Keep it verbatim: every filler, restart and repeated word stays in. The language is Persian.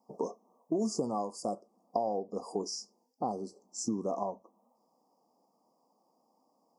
او شناسد آب خوش از شور آب.